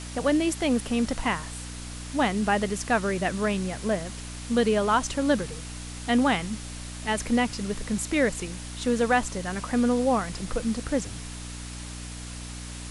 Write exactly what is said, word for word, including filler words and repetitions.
Yet when these things came to pass, when, by the discovery that Vrain yet lived, Lydia lost her liberty, and when, as connected with the conspiracy, she was arrested on a criminal warrant and put into prison,